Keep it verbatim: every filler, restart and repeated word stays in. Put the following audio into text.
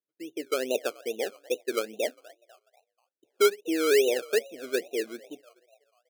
si c'était un appartement, ça c'est lambda. Sauf que, en fait, vous êtes le type